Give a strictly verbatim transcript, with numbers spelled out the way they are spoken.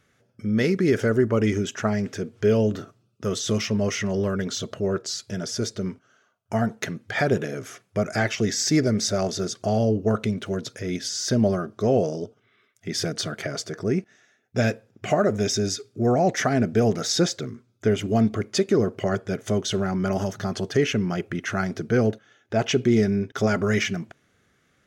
maybe if everybody who's trying to build those social emotional learning supports in a system aren't competitive, but actually see themselves as all working towards a similar goal, he said sarcastically, that part of this is we're all trying to build a system. There's one particular part that folks around mental health consultation might be trying to build that should be in collaboration.